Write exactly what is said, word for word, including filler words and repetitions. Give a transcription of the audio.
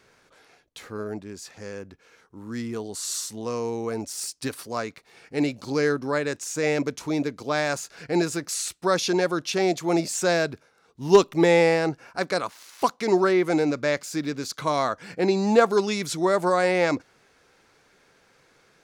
turned his head real slow and stiff-like, and he glared right at Sam between the glass, and his expression never changed when he said, "Look, man, I've got a fucking raven in the backseat of this car, and he never leaves wherever I am.